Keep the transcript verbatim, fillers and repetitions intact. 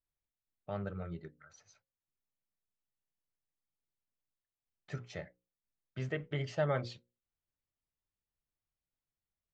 Bandırma on yedi Üniversitesi. Türkçe. Bizde bilgisayar mühendisliği